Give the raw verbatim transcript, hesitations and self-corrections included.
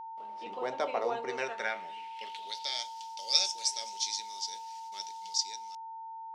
cincuenta para un primer tramo. Porque cuesta, toda cuesta muchísimo, no sé, más de como cien más.